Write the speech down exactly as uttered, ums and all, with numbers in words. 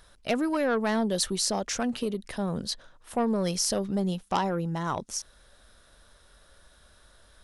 Everywhere around us we saw truncated cones, formerly so many fiery mouths.